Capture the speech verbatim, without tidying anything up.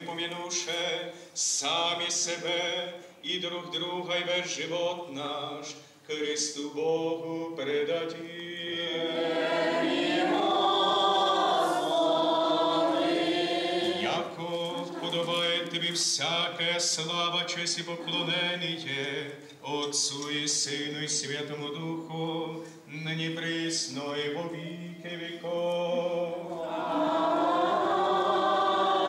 Pomienuvše sami sebe i druh druha i veš život náš Kristu Bohu predati. Яко подобает Тебе всякая слава, честь и поклонение Отцу и Сыну и Святому Духу, ныне пресно и во веки веков.